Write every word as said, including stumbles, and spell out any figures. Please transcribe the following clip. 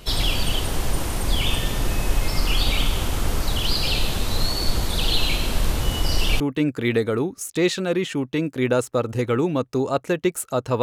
shooting ಕ್ರೀಡೆಗಳು, stationery shooting ಕ್ರೀಡಾಸ್ಪರ್ಧೆಗಳು ಮತ್ತು athletics ಅಥವಾ